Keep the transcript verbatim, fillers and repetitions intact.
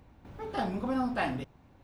ไม่แต่งมึงก็ไม่ต้องแต่งดิ